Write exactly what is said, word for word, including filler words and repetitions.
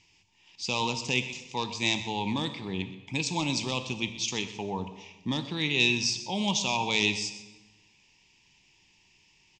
So let's take, for example, Mercury. This one is relatively straightforward. Mercury is almost always